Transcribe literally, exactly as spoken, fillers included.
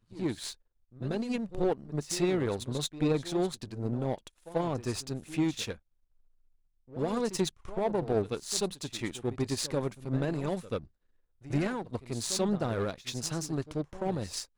use. Many important materials must be exhausted in the not far distant future. While it is probable that substitutes will be discovered for many of them, the outlook in some directions has little promise.